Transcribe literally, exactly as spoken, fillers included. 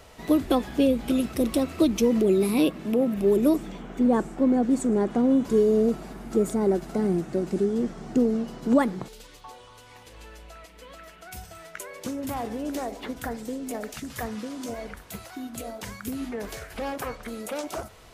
आपको टॉक पे क्लिक करके आपको जो बोलना है वो बोलो। फिर आपको मैं अभी सुनाता हूँ कि कैसा लगता है। तो three to one. Dinner, dinner, chicken dinner, chicken dinner, dinner, dinner,